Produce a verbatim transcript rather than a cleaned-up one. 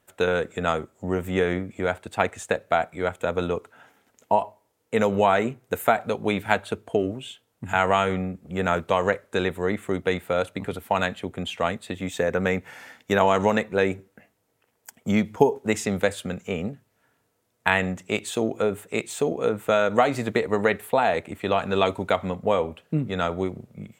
to, you know, review, you have to take a step back, you have to have a look. Uh, in a way, the fact that we've had to pause our own, you know, direct delivery through Be First because of financial constraints, as you said. I mean, you know, ironically, you put this investment in, and it sort of it sort of uh, raises a bit of a red flag, if you like, in the local government world. Mm. You know, we